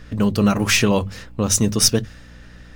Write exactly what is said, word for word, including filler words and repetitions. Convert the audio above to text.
Jednou to narušilo vlastně to svět.